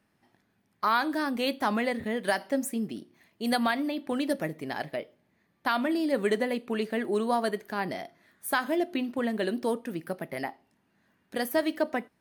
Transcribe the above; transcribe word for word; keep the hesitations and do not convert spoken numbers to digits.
ஆங்காங்கே தமிழர்கள் ரத்தம் சிந்தி இந்த மண்ணை புனிதப்படுத்தினார்கள். தமிழீழ விடுதலை புலிகள் உருவாவதற்கான சகல பின்புலங்களும் தோற்றுவிக்கப்பட்டன. பிரசவிக்கப்பட்ட